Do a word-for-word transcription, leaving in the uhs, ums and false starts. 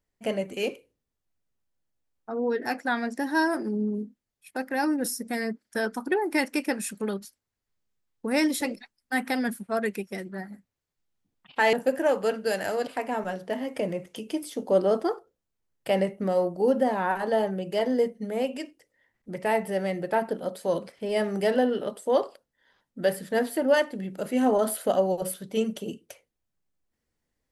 كانت ايه؟ أول أكلة عملتها مم، مش فاكرة أوي، بس كانت تقريبا كانت كيكة بالشوكولاتة، وهي اللي شجعتني إن أنا أكمل في حوار الكيكات ده يعني. على فكرة برضو انا اول حاجة عملتها كانت كيكة شوكولاتة. كانت موجودة على مجلة ماجد بتاعت زمان، بتاعت الاطفال، هي مجلة للاطفال، بس في نفس الوقت بيبقى فيها وصفة او وصفتين كيك.